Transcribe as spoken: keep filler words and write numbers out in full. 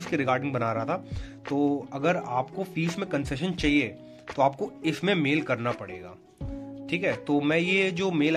के रिगार्डिंग बना रहा था। तो अगर आपको फीस में कंसेशन चाहिए तो आपको इसमें मेल करना पड़ेगा, ठीक है। तो मैं ये जो मेल